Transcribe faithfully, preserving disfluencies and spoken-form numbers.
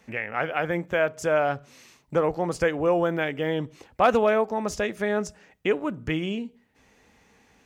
game. I, I think that uh, that Oklahoma State will win that game. By the way, Oklahoma State fans, it would be